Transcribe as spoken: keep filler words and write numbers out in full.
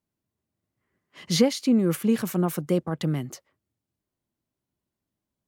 zestien uur vliegen vanaf het departement.